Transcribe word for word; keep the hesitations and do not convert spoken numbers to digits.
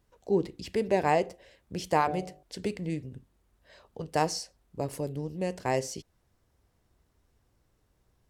Gut, ich bin bereit, mich damit zu begnügen. Und das war vor nunmehr dreißig